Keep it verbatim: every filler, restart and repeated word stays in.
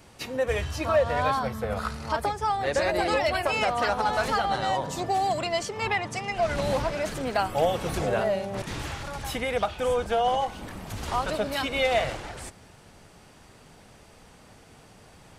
십 레벨을 찍어야 내려갈 수가 있어요. 바톤 사운 레벨이 바톤 자체가 하나 딸리잖아요. 주고 우리는 십 레벨을 찍는 걸로 하기로 했습니다. 어, 좋습니다. 네. 티리를 막 들어오죠. 아주 그렇죠, 그냥... 티리에